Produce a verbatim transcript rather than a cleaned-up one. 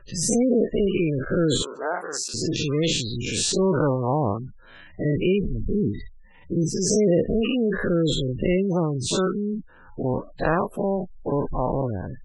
To say that they gave hurt or reference to situations which are still going on and incomplete is to say that thinking occurs when things are uncertain or doubtful or problematic.